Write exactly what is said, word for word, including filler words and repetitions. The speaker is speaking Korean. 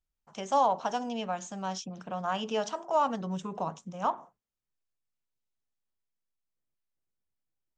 같아서 과장님이 말씀하신 그런 아이디어 참고하면 너무 좋을 것 같은데요?